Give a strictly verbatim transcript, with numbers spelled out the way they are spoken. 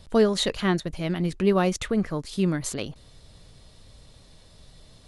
Foyle shook hands with him and his blue eyes twinkled humorously.